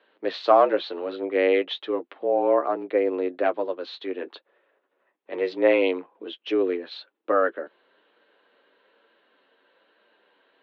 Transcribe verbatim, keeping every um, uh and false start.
Miss Saunderson was engaged to a poor, ungainly devil of a student, and his name was Julius Berger.